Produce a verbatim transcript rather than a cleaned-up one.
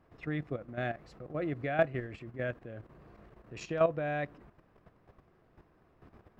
three foot max. But what you've got here is you've got the, the shell back